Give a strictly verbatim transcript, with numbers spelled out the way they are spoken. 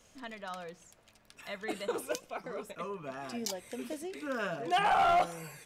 Hundred dollars every day. So, far away. So bad. Do you like them, Fizzy? No!